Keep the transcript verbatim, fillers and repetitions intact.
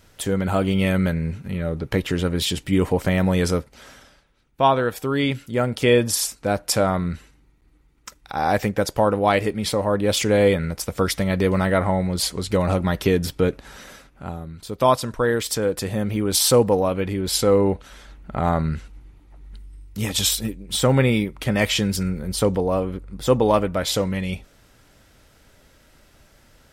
to him and hugging him, and you know the pictures of his just beautiful family as a father of three young kids. That um, I think that's part of why it hit me so hard yesterday, and that's the first thing I did when I got home was was go and hug my kids. But um, so thoughts and prayers to to him. He was so beloved. He was so um, yeah, just so many connections and, and so beloved, so beloved by so many.